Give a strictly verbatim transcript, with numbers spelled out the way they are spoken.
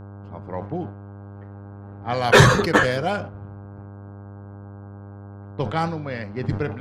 του ανθρώπου, αλλά από εκεί και πέρα το κάνουμε γιατί πρέπει